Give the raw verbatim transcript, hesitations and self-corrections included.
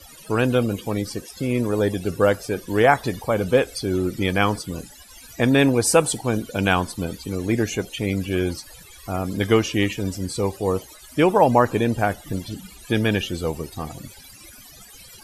referendum in twenty sixteen related to Brexit reacted quite a bit to the announcement. And then with subsequent announcements, you know, leadership changes, um, negotiations and so forth, the overall market impact can diminishes over time.